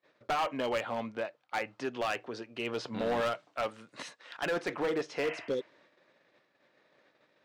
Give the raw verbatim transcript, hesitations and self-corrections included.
about No Way Home that I did like was it gave us more mm. of... I know it's a greatest hits, but